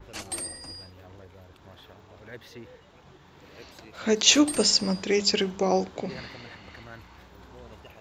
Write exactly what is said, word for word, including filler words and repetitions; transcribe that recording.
хочу посмотреть рыбалку.